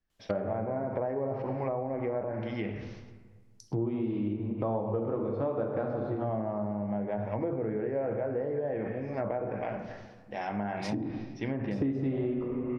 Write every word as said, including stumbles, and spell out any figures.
Nada, traigo la Fórmula Uno aquí a Barranquilla. Uy, no, hombre, pero con eso no te alcanzo, sí. No, no, no, no me alcanza. Hombre, pero yo le digo al alcalde, "Ey, vea, yo pongo una parte, man. Ya, mano. Sí, ¿sí me entiendes? Sí, sí,